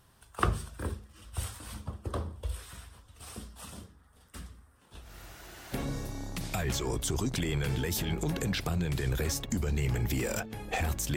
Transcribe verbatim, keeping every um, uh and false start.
Also zurücklehnen, lächeln und entspannen, den Rest übernehmen wir. Herzlich